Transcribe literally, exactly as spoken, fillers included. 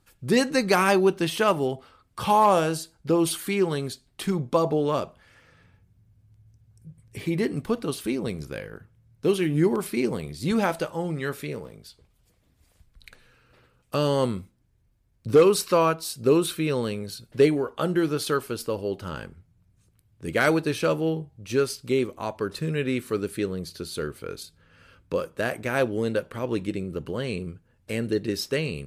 Did the guy with the shovel cause those feelings to bubble up? He didn't put those feelings there. Those are your feelings. You have to own your feelings. Um, those thoughts, those feelings, they were under the surface the whole time. The guy with the shovel just gave opportunity for the feelings to surface. But that guy will end up probably getting the blame and the disdain